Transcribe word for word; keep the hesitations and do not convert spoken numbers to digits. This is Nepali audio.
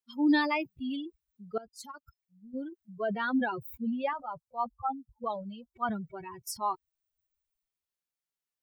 पाहुनालाई तिल, गच्छक, गुर, बदाम र फुलिया वा पपकर्न खुवाउने परम्परा छ।